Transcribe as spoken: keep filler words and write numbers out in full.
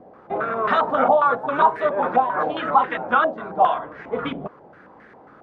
Hustle hard, so my circle got keys like a dungeon guard. If he